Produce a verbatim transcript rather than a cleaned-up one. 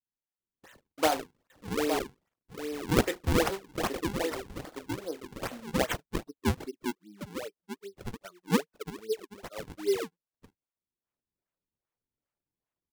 Vale. Eh, eh, respecto a eso,